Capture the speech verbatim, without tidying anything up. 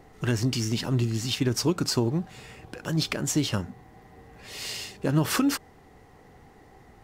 Oder sind die nicht, haben die sich wieder zurückgezogen? Bin mir nicht ganz sicher. Wir haben noch fünf